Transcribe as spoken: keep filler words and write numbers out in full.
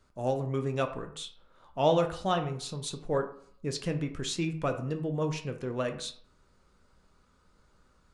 All are moving upwards. All are climbing some support, as can be perceived by the nimble motion of their legs.